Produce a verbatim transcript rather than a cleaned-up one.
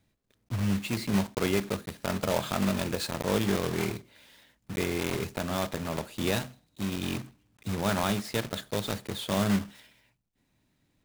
muchísimos proyectos que están trabajando en el desarrollo de, de esta nueva tecnología y, y bueno, hay ciertas cosas que son